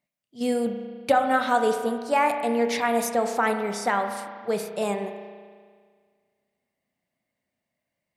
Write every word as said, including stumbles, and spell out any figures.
you don't know how they think yet, and you're trying to still find yourself within